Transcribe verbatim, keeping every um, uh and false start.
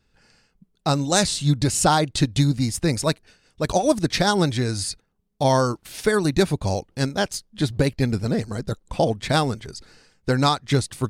unless you decide to do these things. Like, like all of the challenges are fairly difficult, and that's just baked into the name, right? They're called challenges. They're not just for